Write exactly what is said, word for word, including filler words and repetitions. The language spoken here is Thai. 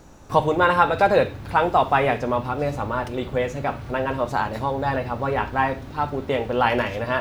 ขอบคุณมากนะครับแล้วก็ถ้าเกิดครั้งต่อไปอยากจะมาพักเนี่ยสามารถรีเควสให้กับพนักงานทำความสะอาดในห้องได้นะครับว่าอยากได้ผ้าปูเตียงเป็นลายไหนนะฮะ